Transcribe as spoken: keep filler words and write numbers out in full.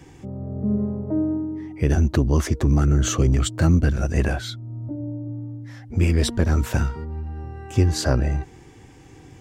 Eran tu voz y tu mano en sueños tan verdaderas. Vive, esperanza. ¿Quién sabe?